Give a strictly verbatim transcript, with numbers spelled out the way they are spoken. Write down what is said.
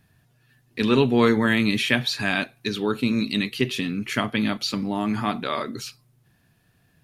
A little boy wearing a chef's hat is working in a kitchen chopping up some long hot dogs.